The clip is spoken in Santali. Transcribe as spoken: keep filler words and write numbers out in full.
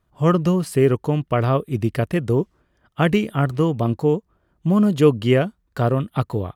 ᱦᱚᱲᱫᱚ ᱥᱮᱨᱚᱠᱚᱢ ᱯᱟᱲᱦᱟᱣ ᱤᱫᱤ ᱠᱟᱛᱮᱫ ᱫᱚ ᱟᱹᱰᱤ ᱟᱸᱴ ᱫᱚ ᱵᱟᱝᱠᱚ ᱢᱚᱱᱚᱡᱳᱜᱽ ᱜᱮᱭᱟ ᱾ ᱠᱟᱨᱚᱱ ᱟᱠᱚᱣᱟᱜ